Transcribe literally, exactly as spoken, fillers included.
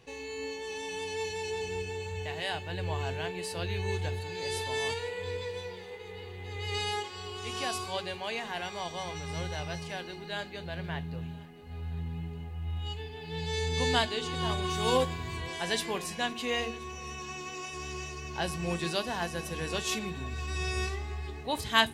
دهه اول محرم یه سالی بود رفتیم اصفهان. یکی از خادمای حرم آقا آمرزا رو دعوت کرده بودن بیاد برای مداحی. گفت مداحیش که تموم شد ازش پرسیدم که از معجزات حضرت رضا چی میدونی؟ گفت